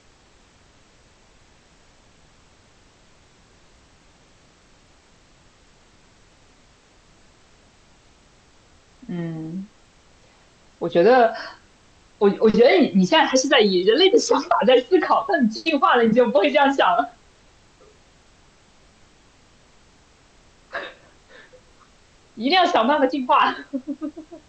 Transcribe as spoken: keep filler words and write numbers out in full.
嗯，我觉得，我我觉得你你现在还是在以人类的想法在思考，当你进化了，你就不会这样想了。一定要想办法进化。